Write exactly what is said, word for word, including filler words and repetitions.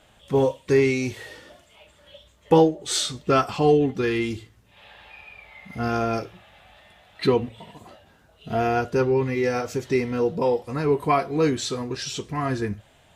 but the bolts that hold the uh, drum, uh, they were only uh, fifteen mil bolt, and they were quite loose, and which was surprising.